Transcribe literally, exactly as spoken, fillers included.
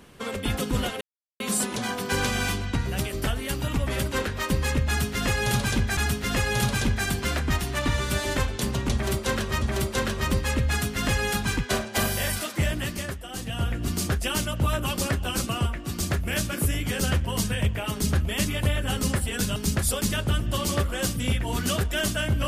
Son ya tantos los recibos los que tengo.